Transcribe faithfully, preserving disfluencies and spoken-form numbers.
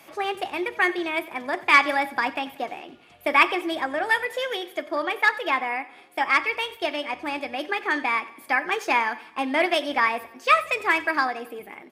I plan to end the frumpiness and look fabulous by Thanksgiving. So that gives me a little over two weeks to pull myself together. So after Thanksgiving, I plan to make my comeback, start my show, and motivate you guys just in time for holiday season.